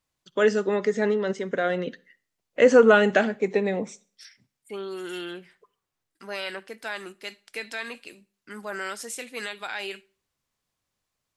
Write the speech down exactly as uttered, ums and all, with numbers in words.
Por eso como que se animan siempre a venir. Esa es la ventaja que tenemos. Sí. Bueno, que Tuani, que, que Tuani, que, bueno, no sé si al final va a ir